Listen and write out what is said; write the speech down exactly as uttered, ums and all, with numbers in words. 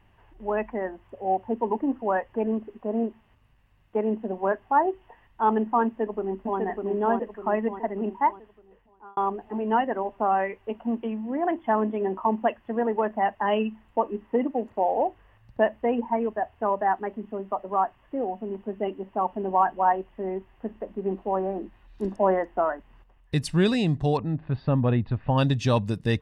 workers or people looking for work get into, get in, get into the workplace um, and find suitable employment. We know that COVID had an impact, um, and we know that also it can be really challenging and complex to really work out, A, what you're suitable for, but B, how you go about making sure you've got the right skills and you present yourself in the right way to prospective employees, employers. Sorry. It's really important for somebody to find a job that they're